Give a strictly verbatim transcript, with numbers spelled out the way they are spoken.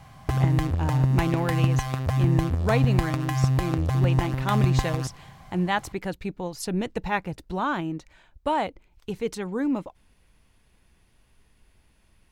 and uh, minorities in writing rooms, in late-night comedy shows. And that's because people submit the packets blind. But if it's a room of